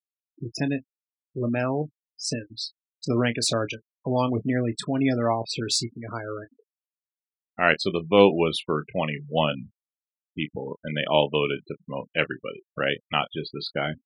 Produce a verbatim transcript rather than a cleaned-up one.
Lieutenant Lamel Sims to the rank of sergeant, along with nearly twenty other officers seeking a higher rank. All right, so the vote was for twenty-one people, and they all voted to promote everybody, right? Not just this guy?